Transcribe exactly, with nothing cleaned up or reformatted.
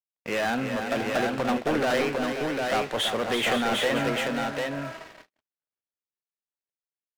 Ayan, magpalit po ng kulay. Tapos rotation natin.